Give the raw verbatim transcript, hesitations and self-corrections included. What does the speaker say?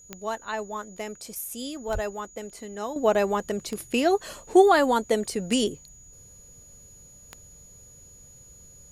what I want them to see, what I want them to know, what I want them to feel, who I want them to be.